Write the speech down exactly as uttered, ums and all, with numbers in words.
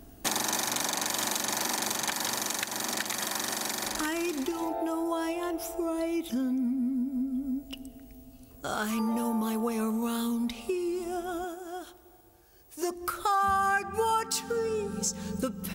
I don't know why I'm frightened. I know my way around here. The cardboard trees, the